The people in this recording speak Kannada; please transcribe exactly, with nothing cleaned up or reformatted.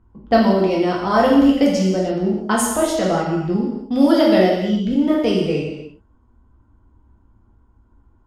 ಉತ್ತಮೌರ್ಯನ ಆರಂಭಿಕ ಜೀವನವು ಅಸ್ಪಷ್ಟವಾಗಿದ್ದು ಮೂಲಗಳಲ್ಲಿ ಭಿನ್ನತೆಯಿದೆ.